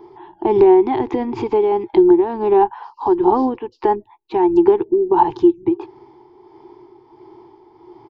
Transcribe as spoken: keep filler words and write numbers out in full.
Әллээнэ ытын ситэрэн ыҥыра-ыҥыра ходуһа уутуттан чаанньыгар уу баһа киирбит